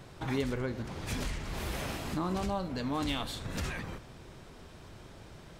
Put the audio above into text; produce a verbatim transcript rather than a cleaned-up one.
Bien, perfecto. No, no, no, demonios.